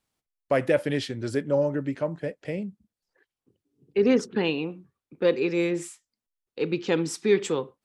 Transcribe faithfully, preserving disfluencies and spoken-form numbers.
by definition, does it no longer become pain? It is pain, but it is, it becomes spiritual.